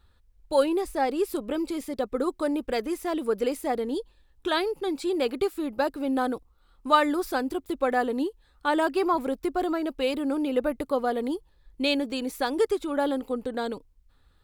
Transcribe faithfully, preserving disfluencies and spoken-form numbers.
పోయినసారి శుభ్రం చేసేటప్పుడు కొన్ని ప్రదేశాలు వదిలేసారని క్లయింట్ నుంచి నెగటివ్ ఫీడ్బ్యాక్ విన్నాను. వాళ్ళు సంతృప్తి పడాలని, అలాగే మా వృత్తిపరమైన పేరును నిలబెట్టుకోవాలని నేను దీని సంగతి చూడాలనుకుంటున్నాను.